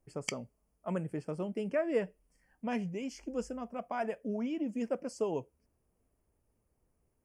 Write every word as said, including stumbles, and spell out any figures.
manifestação. A manifestação tem que haver, mas desde que você não atrapalhe o ir e vir da pessoa.